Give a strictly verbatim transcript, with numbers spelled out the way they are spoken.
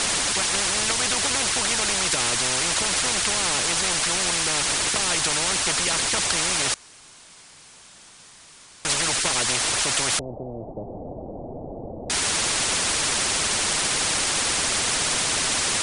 lo vedo come un pochino limitato in confronto a esempio un Python o anche P H P sviluppati sotto questo punto di vista.